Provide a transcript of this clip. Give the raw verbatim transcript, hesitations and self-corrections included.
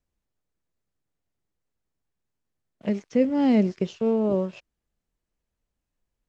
El tema del que yo